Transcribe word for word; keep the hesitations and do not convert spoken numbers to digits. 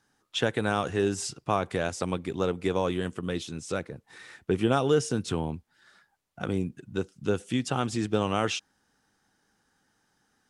checking out his podcast. I'm going to get, let him give all your information in a second. But if you're not listening to him, I mean, the the few times he's been on our show,